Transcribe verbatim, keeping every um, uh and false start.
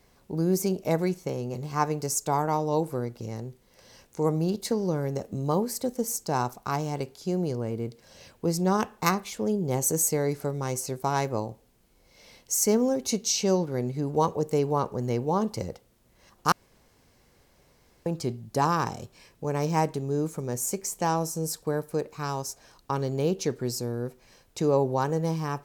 losing everything and having to start all over again, for me to learn that most of the stuff I had accumulated was not actually necessary for my survival. Similar to children who want what they want when they want it, I was going to die when I had to move from a six thousand square foot house on a nature preserve to a one and a half